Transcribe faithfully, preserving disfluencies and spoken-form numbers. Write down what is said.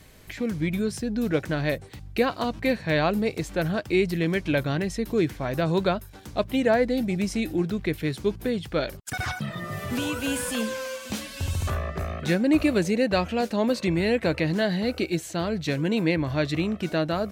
Sexual video से दूर रखना है। क्या आपके ख्याल में इस तरह एज लिमिट लगाने से कोई फायदा होगा? अपनी राय दें बीबीसी उर्दू के फेसबुक पेज पर। बीबीसी जर्मनी के वजीर दाखिला थॉमस डी मेयर का कहना है कि इस साल जर्मनी में महाजरीन की तादाद